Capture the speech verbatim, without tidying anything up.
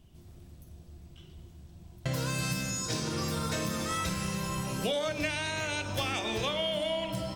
One night while alone